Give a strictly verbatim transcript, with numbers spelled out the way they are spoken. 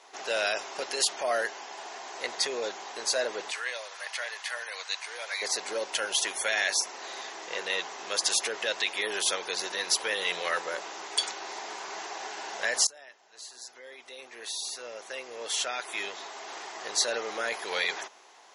the, put this part into a inside of a drill, and I tried to turn it with a drill, and I guess the drill turns too fast, and it must have stripped out the gears or something because it didn't spin anymore. But that's that. This is a very dangerous uh, thing that will shock you inside of a microwave.